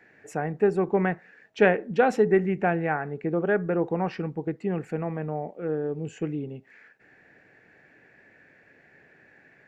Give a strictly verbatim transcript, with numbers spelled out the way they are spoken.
inteso come, cioè già se degli italiani che dovrebbero conoscere un pochettino il fenomeno eh, Mussolini